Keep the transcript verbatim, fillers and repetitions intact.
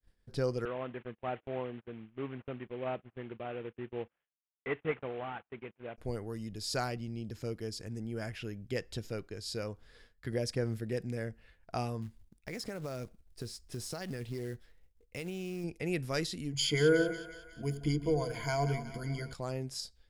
until that are on different platforms and moving some people up and saying goodbye to other people. It takes a lot to get to that point where you decide you need to focus and then you actually get to focus. So congrats, Kevin, for getting there. Um, I guess kind of a, to, to side note here, any, any advice that you'd share with people on how to bring your clients